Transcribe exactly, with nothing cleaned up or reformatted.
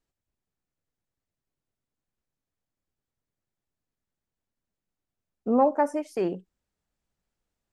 Nunca assisti.